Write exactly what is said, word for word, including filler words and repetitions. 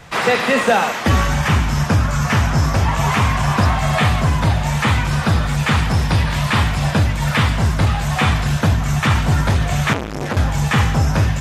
Check this out.